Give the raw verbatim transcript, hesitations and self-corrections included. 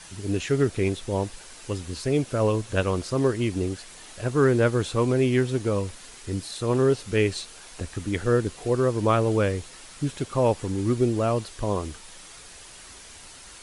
in the sugarcane swamp was the same fellow that on summer evenings, ever and ever so many years ago, in sonorous bass that could be heard a quarter of a mile away, used to call from Reuben Loud's pond.